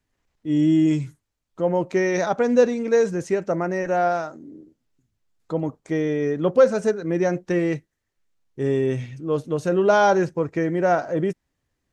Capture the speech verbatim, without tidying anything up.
Y como que aprender inglés de cierta manera, como que lo puedes hacer mediante eh, los, los celulares, porque mira, he visto